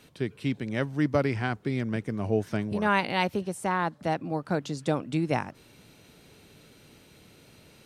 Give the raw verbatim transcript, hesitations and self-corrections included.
to keeping everybody happy and making the whole thing work. You know, I, and I think it's sad that more coaches don't do that.